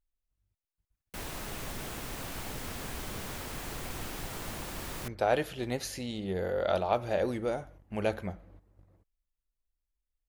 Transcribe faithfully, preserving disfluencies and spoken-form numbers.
انت عارف اللي نفسي آه، العبها قوي بقى؟ ملاكمة.